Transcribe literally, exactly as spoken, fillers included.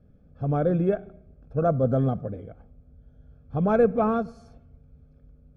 हमारे लिए थोड़ा बदलना पड़ेगा। हमारे पास